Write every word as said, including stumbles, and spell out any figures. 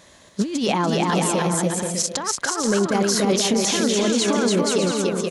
Really, Alan, I said, stop calling that switch and tell me what is wrong with you.